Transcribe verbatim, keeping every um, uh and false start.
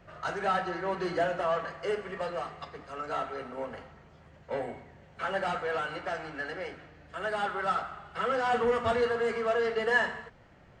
අධිරාජ්‍ය විරෝධී ජනතාවට ඒ පිළිබඳව අපි කනගාටු වෙන්න ඕනේ. ඔව්. කනගාටු වෙලා නිකන් ඉන්න නෙමෙයි. කනගාටු වෙලා කනගාටු වුණ පළියට මේක ඉවර වෙන්නේ නැහැ.